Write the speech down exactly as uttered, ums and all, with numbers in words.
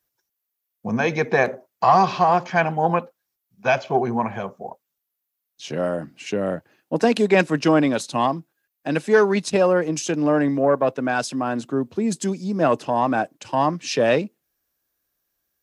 When they get that aha kind of moment, that's what we want to have for them. Sure, sure. Well, thank you again for joining us, Tom. And if you're a retailer interested in learning more about the Masterminds Group, please do email Tom at Tom Shea